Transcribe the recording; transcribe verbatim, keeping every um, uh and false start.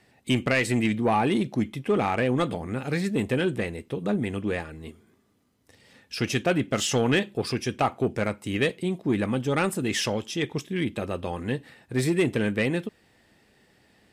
Imprese individuali il cui titolare è una donna residente nel Veneto da almeno due anni. Società di persone o società cooperative in cui la maggioranza dei soci è costituita da donne residenti nel Veneto